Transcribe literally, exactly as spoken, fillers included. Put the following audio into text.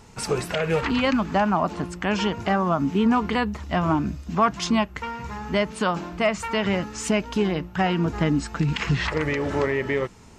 svoj stadion. I jednog dana otac kaže, evo vam vinograd, evo vam voćnjak, deco, testere, sekire, pravimo tenisko igrište. Prvi ugovor je bio